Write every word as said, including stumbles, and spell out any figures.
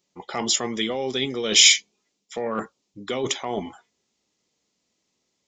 comes from the Old English for "goat home".